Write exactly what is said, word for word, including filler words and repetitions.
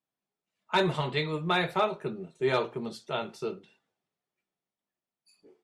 "I'm hunting with my falcon," the alchemist answered.